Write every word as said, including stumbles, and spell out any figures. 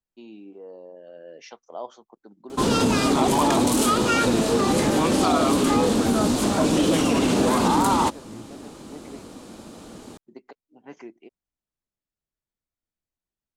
آه، الشرق الاوسط كنت بتقول اه بتتكلم في فكره ايه؟